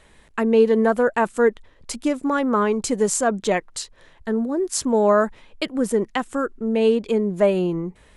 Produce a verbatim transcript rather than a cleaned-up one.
I made another effort to give my mind to the subject, and once more it was an effort made in vain.